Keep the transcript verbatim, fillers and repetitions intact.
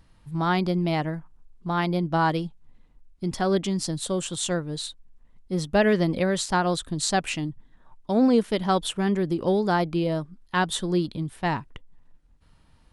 mind and matter, mind and body, intelligence and social service, is better than Aristotle's conception only if it helps render the old idea obsolete in fact.